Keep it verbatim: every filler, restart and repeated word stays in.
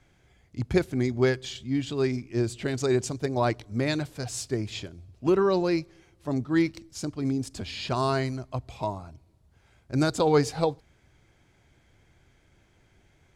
Epiphany, which usually is translated something like manifestation, literally from Greek simply means to shine upon. And that's always helped